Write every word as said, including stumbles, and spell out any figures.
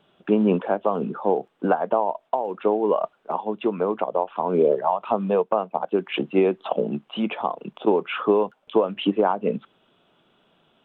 边境开放以后来到澳洲了，然后就没有找到房源，然后他们没有办法就直接从机场坐车做完 P C R 检测。